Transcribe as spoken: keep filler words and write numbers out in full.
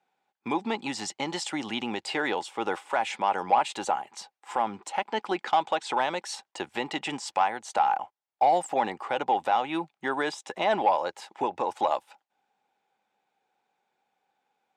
Movement uses industry-leading materials for their fresh modern watch designs, from technically complex ceramics to vintage-inspired style, all for an incredible value your wrist and wallet will both love.